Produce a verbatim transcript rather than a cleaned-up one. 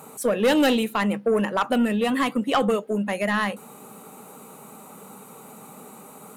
ส่วนเรื่องเงินรีฟันเนี่ยปูนรับดำเนินเรื่องให้คุณพี่เอาเบอร์ปูนไปก็ได้